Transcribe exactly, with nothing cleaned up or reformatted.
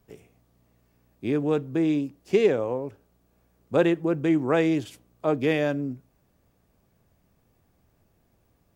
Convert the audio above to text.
It would be killed, but it would be raised again